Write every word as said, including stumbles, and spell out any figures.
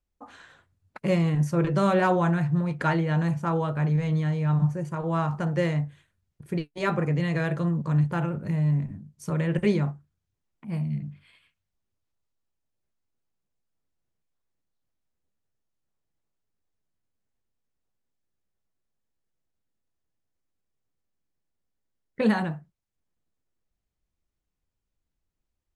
Eh, sobre todo el agua no es muy cálida, no es agua caribeña, digamos, es agua bastante fría porque tiene que ver con, con estar eh, sobre el río. Eh, claro.